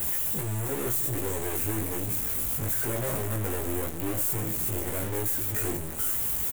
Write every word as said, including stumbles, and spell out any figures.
En menor actividad de ritmo, mezclaba una melodía dulce y grandes ritmos.